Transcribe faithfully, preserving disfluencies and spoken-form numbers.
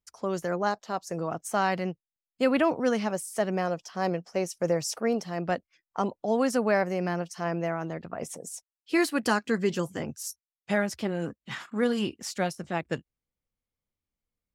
close their laptops and go outside. And, you know, we don't really have a set amount of time in place for their screen time, but I'm always aware of the amount of time they're on their devices. Here's what Doctor Vigil thinks. Parents can really stress the fact that